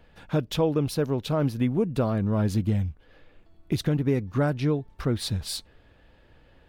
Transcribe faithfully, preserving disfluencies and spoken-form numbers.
had told them several times that he would die and rise again. It's going to be a gradual process.